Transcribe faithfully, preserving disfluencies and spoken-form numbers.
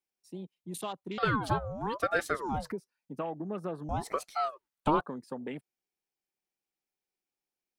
Sim, e só a trilha usa muitas dessas músicas. Então algumas das músicas que tocam, que são bem